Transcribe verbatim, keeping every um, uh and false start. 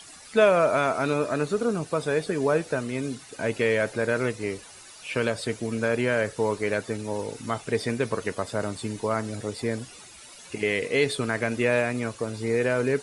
Claro, a, a no- a nosotros nos pasa eso, igual también hay que aclararle que yo la secundaria es como que la tengo más presente porque pasaron cinco años recién, que es una cantidad de años considerable,